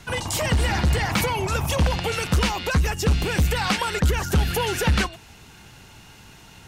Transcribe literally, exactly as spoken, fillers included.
Kidnap that fool, if you up in the club, I got you pissed out. Money cash on fools at the